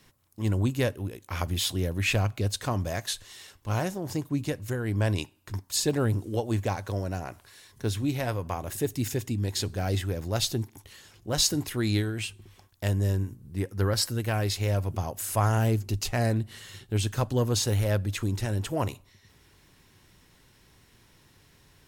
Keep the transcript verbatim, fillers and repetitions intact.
You know, we get, obviously every shop gets comebacks, but I don't think we get very many considering what we've got going on, because we have about a fifty-fifty mix of guys who have less than less than three years, and then the the rest of the guys have about five to ten. There's a couple of us that have between ten and twenty.